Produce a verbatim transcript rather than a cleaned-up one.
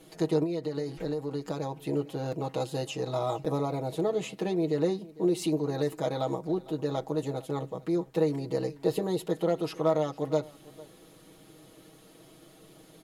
câte o mie de lei elevului care a obținut nota zece la evaluarea națională și trei mii de lei unui singur elev care l-am avut de la Colegiul Național Papiu, trei mii de lei. De asemenea, Inspectoratul Școlar a acordat